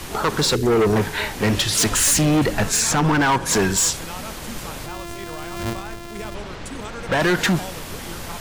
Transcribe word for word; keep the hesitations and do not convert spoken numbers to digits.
purpose of your life than to succeed at someone else's. Better to